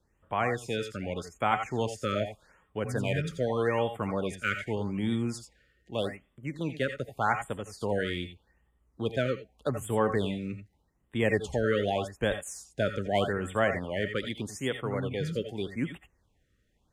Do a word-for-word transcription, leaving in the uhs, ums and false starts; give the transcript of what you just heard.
biases from what is factual stuff, what's an editorial from what is actual news. Like, you can get the facts of a story without absorbing the editorialized bits that the writer is writing, right? But you can see it for what it is, hopefully, if you